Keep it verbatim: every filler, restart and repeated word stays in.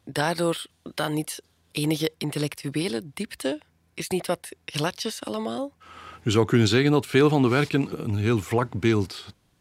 daardoor dan niet enige intellectuele diepte? Is niet wat gladjes allemaal? Je zou kunnen zeggen dat veel van de werken een heel vlak beeld